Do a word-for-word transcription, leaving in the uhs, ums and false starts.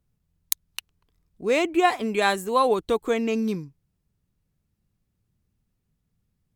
Woedua nduadzewa wɔ tokura n'enyim.